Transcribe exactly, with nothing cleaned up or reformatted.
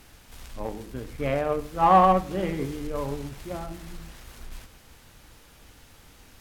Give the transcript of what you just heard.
Oh, the shells of the ocean